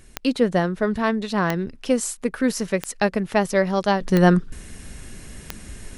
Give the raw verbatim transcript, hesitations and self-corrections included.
Each of them, from time to time, kissed the crucifix a confessor held out to them.